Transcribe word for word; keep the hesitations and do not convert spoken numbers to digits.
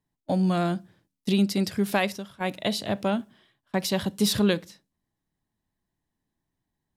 om uh, drieëntwintig uur vijftig ga ik S appen. Ga ik zeggen, het is gelukt.